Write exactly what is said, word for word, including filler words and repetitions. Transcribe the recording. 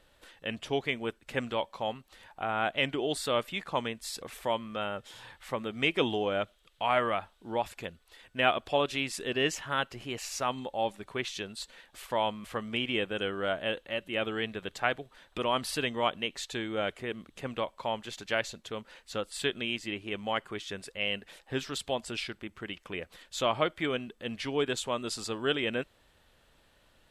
and talking with Kim dot com, uh, and also a few comments from uh, from the mega lawyer Ira Rothkin. Now, apologies, it is hard to hear some of the questions from from media that are uh, at, at the other end of the table, but I'm sitting right next to uh, Kim, Kim dot com, just adjacent to him, so it's certainly easy to hear my questions, and his responses should be pretty clear. So I hope you en- enjoy this one. This is a really an